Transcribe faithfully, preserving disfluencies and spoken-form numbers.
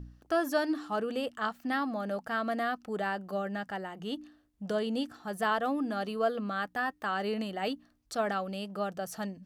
भक्तजनहरूले आफ्ना मनोकामना पुरा गर्नका लागि दैनिक हजारौँ नरिवल माता तारिणीलाई चढाउने गर्दछन्।